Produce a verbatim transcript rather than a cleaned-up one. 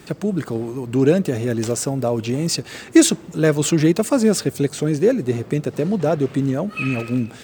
pública, ou durante a realização da audiência. Isso leva o sujeito a fazer as reflexões dele, de repente até mudar de opinião em algum